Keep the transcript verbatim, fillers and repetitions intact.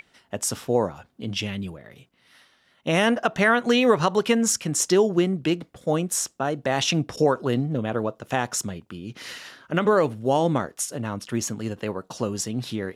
at Sephora in January. And apparently, Republicans can still win big points by bashing Portland, no matter what the facts might be. A number of Walmarts announced recently that they were closing here